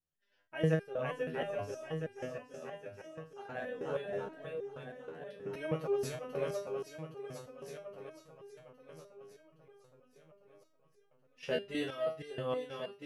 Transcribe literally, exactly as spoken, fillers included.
عايزك عايزك عايزك عايزك شدينا